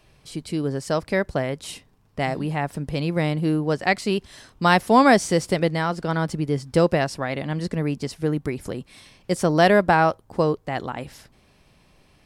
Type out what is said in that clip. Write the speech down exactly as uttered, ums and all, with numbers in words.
She too was a self-care pledge that we have from Penny Wren, who was actually my former assistant, but now has gone on to be this dope-ass writer. And I'm just going to read just really briefly. It's a letter about, quote, that life.